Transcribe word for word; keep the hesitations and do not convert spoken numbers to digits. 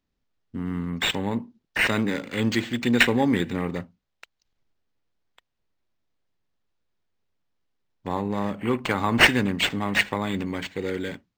Hmm, somon. Sen e, önceki gittiğinde somon mu yedin orada? Vallahi yok ya, hamsi denemiştim. Hamsi falan yedim, başka da öyle